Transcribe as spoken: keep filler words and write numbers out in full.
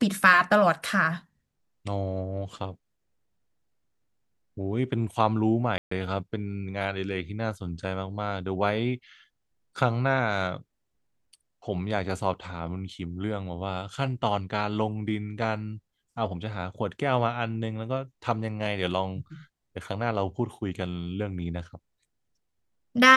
ปิดฝาตลอดค่ะอ๋อครับโอ้ยเป็นความรู้ใหม่เลยครับเป็นงานอดิเรกที่น่าสนใจมากๆเดี๋ยวไว้ครั้งหน้าผมอยากจะสอบถามคุณคิมเรื่องมาว่าขั้นตอนการลงดินกันเอาผมจะหาขวดแก้วมาอันนึงแล้วก็ทำยังไงเดี๋ยวลองเดี๋ยวครั้งหน้าเราพูดคุยกันเรื่องนี้นะครับได้